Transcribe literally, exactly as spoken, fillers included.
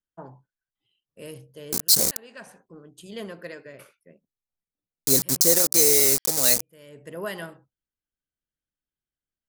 No. Este, Rivera Vigas, como en Chile, no creo que, que- ¿Y el puchero que, cómo es? este, pero bueno,